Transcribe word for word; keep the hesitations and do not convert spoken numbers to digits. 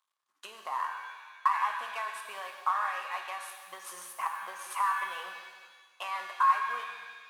do that. I, I think I would just be like, all right, I guess this is this is happening, and I would